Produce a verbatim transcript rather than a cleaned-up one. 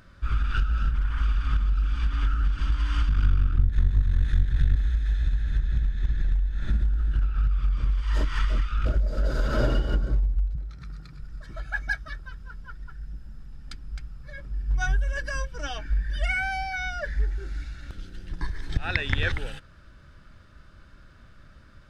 Ale jebło.